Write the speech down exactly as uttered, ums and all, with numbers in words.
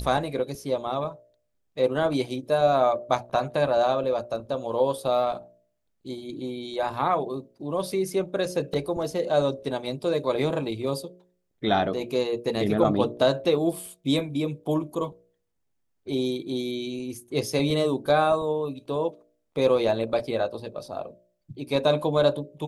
Fanny creo que se llamaba. Era una viejita bastante agradable, bastante amorosa. Y, y ajá, u- uno sí siempre sentía como ese adoctrinamiento de colegio religioso, Claro, de que tenías que dímelo a mí. comportarte, uff, bien, bien pulcro y, y ese bien educado y todo, pero ya en el bachillerato se pasaron. ¿Y qué tal cómo era tú?